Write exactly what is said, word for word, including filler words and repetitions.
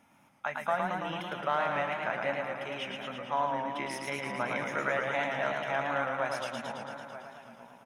I find the need for biometric identification from palm images taken by infrared handheld camera questionable.